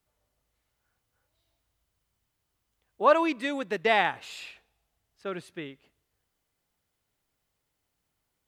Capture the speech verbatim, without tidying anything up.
What do we do with the dash, so to speak?